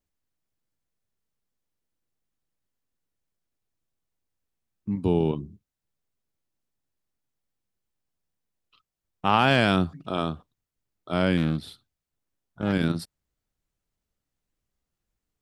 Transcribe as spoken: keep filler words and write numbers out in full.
Boa. Ah, é. Ah, é isso. É isso.